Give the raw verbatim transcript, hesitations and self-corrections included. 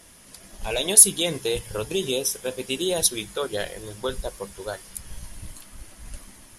Al año siguiente, Rodríguez repetiría su victoria en la Vuelta a Portugal.